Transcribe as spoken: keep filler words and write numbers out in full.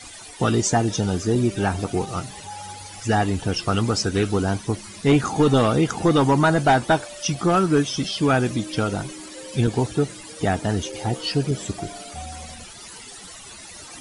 بالای سر جنازه یک رحل قرآن. زرین تاج خانم با صدای بلند گفت ای خدا ای خدا با من بدبخت چیکار داشتی شوهر بیچاره‌ام. اینو گفت و گردنش کج شد و سکوت.